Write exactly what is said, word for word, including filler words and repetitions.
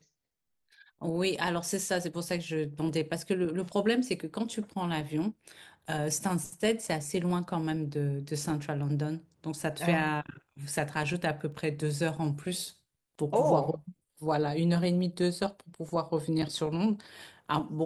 Oui, alors c'est ça, c'est pour ça que je demandais. Parce que le, le problème, c'est que quand tu prends l'avion, euh, Stansted, c'est assez loin quand même de, de Central London. Donc ça te fait, Ah, un- ça te rajoute à peu près deux heures en plus pour pouvoir, re- oh, voilà, une heure et demie, deux heures pour pouvoir revenir sur Londres. Ah, bon,